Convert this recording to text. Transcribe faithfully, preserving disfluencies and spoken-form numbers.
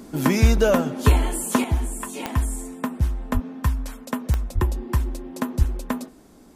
Vida.